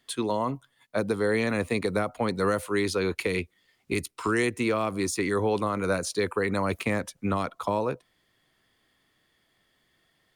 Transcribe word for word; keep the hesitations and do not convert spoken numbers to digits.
too long at the very end. I think at that point, the referee is like, okay, it's pretty obvious that you're holding on to that stick right now. I can't not call it.